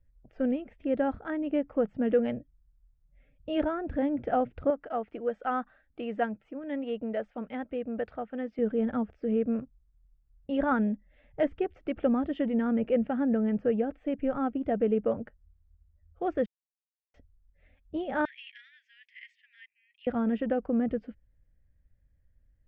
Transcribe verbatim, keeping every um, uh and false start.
Zunächst jedoch einige Kurzmeldungen. Iran drängt auf Druck auf die U S A, die Sanktionen gegen das vom Erdbeben betroffene Syrien aufzuheben. Iran: Es gibt diplomatische Dynamik in Verhandlungen zur J C P O A-Wiederbelebung. Russisch: I A E A sollte es vermeiden, iranische Dokumente zu